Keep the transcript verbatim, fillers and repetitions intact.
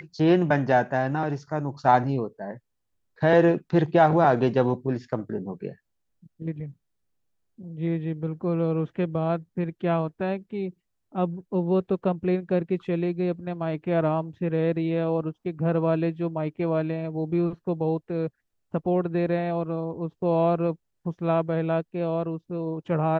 Chain बन जाता है ना, और इसका नुकसान ही होता है। खैर फिर क्या हुआ आगे जब वो पुलिस कंप्लेन हो गया? जी जी। जी जी बिल्कुल। और उसके बाद फिर क्या होता है कि अब वो तो कंप्लेन करके चली गई अपने मायके, आराम से रह रही है, और उसके घर वाले जो मायके वाले हैं वो भी उसको बहुत सपोर्ट दे रहे हैं, और उसको और फुसला बहला के और उसको चढ़ा